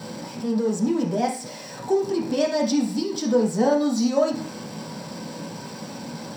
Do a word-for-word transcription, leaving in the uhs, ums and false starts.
Em dois mil e dez, cumpre pena de vinte e dois anos e oito